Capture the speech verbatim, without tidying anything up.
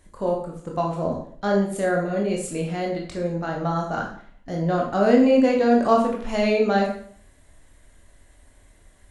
cork of the bottle unceremoniously handed to him by Martha, and not only they don't offer to pay my